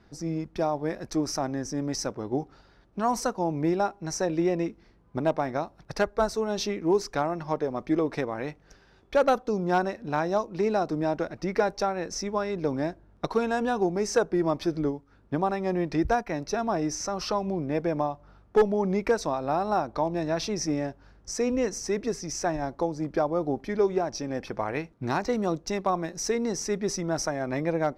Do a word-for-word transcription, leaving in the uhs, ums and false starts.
စီပြပွဲအကျိုးစာနေစင်းမိတ်ဆက်ပွဲကို၂၀၁၉မေလ၂၄ရက်နေ့မနက်ပိုင်းကအထက်ပန်းဆိုရန်ရှိ Rose Garden Hotel မှာပြုလုပ်ခဲ့ပါတယ်။ပြသသူများနဲ့လာရောက်လေးလာသူများအတွက်အဓိကကျတဲ့စီးပွားရေးလုပ်ငန်းအခွင့်အလမ်းများကိုမိတ်ဆက်ပေးမှဖြစ်သလိုမြန်မာနိုင်ငံတွင်ဒေသခံကျန်းမာရေးစောင့်ရှောက်မှုနယ်ပယ်မှာပုံမနီးကပ်စွာအလားအလာကောင်းမြတ်ရရှိစေရန်စိတ်နစ်ဆေးပစ္စည်းဆိုင်ရာကုန်စည်ပြပွဲကိုပြုလုပ်ရခြင်းလည်းဖြစ်ပါတယ်။ငါးချိန်မြောက်ကျင်းပမဲ့စိတ်နစ်ဆေးပစ္စည်းများဆိုင်ရာနိုင်ငံတကာ